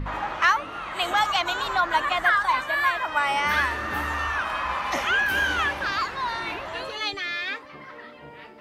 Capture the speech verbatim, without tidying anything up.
เอ้าในเมื่อแกไม่มีนมแล้วแกจะใส่เสื้อในทำไมอ่ะชื่ออะไรนะ